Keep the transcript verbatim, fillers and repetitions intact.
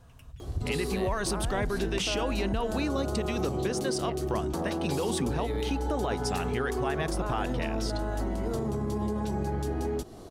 And if you are a subscriber to this show, you know we like to do the business up front, thanking those who help keep the lights on here at Climax the Podcast.